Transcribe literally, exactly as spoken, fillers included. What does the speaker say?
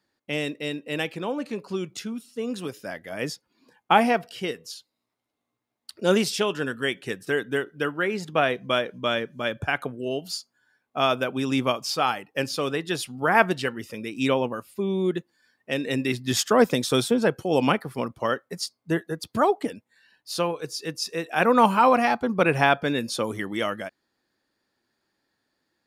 And, and, and I can only conclude two things with that, guys. I have kids. Now, these children are great kids. They're, they're, they're raised by, by, by, by a pack of wolves uh, that we leave outside. And so they just ravage everything. They eat all of our food and, and they destroy things. So as soon as I pull a microphone apart, it's, it's broken. So it's, it's, it, I don't know how it happened, but it happened. And so here we are, guys.